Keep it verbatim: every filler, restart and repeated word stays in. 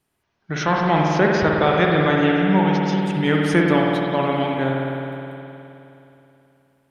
Le changement de sexe apparaît de manière humoristique mais obsédante dans le manga.